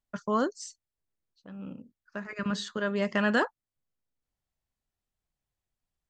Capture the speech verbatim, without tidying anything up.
فولز، عشان أكتر حاجة مشهورة بيها كندا.